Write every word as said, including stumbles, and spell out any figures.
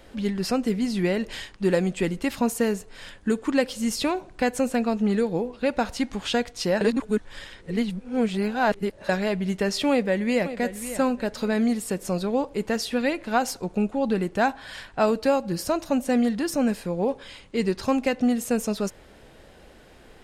Bill de santé visuelle de la Mutualité française. Le coût de l'acquisition, quatre cent cinquante mille euros, répartis pour chaque tiers. La réhabilitation, évaluée à quatre cent quatre-vingt mille sept cents euros, est assurée grâce au concours de l'État à hauteur de cent trente-cinq mille deux cent neuf euros et de trente-quatre mille cinq cent soixante